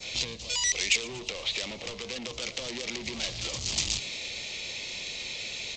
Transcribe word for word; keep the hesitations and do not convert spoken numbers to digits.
Sì. Ricevuto, stiamo provvedendo per toglierli di mezzo.